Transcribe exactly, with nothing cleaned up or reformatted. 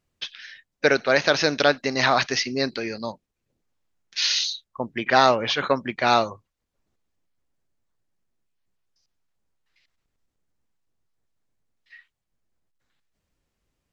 pero tú al estar central tienes abastecimiento, yo no. Complicado, eso es complicado.